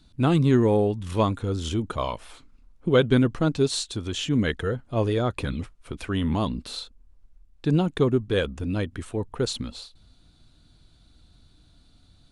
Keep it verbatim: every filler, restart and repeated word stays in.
Nine-year-old Vanka Zhukov, who had been apprenticed to the shoemaker Alyakhin for three months, did not go to bed the night before Christmas.